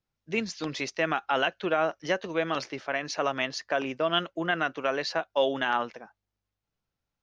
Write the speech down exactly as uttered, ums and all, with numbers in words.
Dins d'un sistema electoral ja trobem els diferents elements que li donen una naturalesa o una altra.